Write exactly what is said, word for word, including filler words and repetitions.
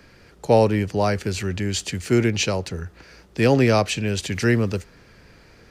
quality of life is reduced to food and shelter. The only option is to dream of the